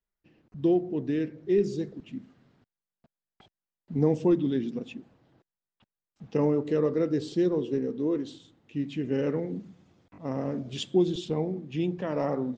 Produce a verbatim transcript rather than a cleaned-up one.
do poder executivo. Não foi do legislativo. Então, eu quero agradecer aos vereadores que tiveram a disposição de encarar o